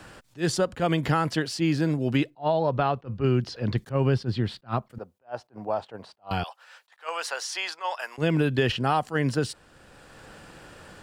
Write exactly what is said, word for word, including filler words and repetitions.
This upcoming concert season will be all about the boots, and Tecovas is your stop for the best in Western style. Tecovas has seasonal and limited edition offerings this